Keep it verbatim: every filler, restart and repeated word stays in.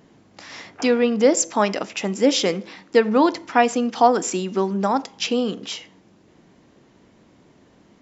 During this point of transition, the road pricing policy will not change.